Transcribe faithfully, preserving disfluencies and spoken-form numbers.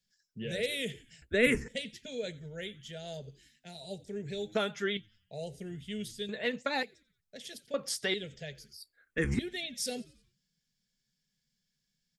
Yeah. They they they do a great job uh, all through Hill Country, all through Houston. In fact, let's just put state of Texas. If you need some